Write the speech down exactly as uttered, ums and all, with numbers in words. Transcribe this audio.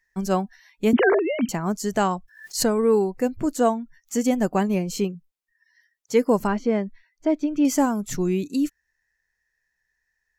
当中，研究想要知道收入跟不忠之间的关联性，结果发现在经济上处于依